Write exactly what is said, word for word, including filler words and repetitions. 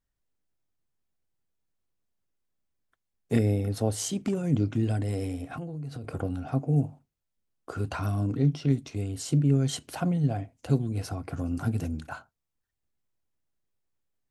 그래서 십이월 육 일 날에 한국에서 결혼을 하고, 그 다음 일주일 뒤에 십이월 십삼 일 날 태국에서 결혼하게 됩니다.